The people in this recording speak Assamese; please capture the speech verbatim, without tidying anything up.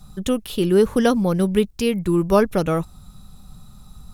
দলটোৰ খেলুৱৈসুলভ মনোবৃত্তিৰ দুৰ্বল প্ৰদৰ্শনৰ